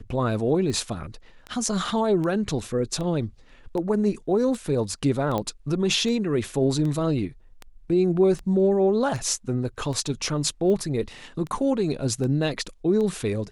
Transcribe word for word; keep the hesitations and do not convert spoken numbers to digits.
supply of oil is found, has a high rental for a time, but when the oil fields give out, the machinery falls in value, being worth more or less than the cost of transporting it, according as the next oil field